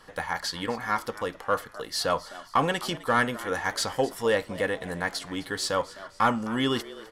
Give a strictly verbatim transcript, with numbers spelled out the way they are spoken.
the Hexa. You don't have to play perfectly. So I'm going to keep grinding for the Hexa. Hopefully I can get it in the next week or so. I'm really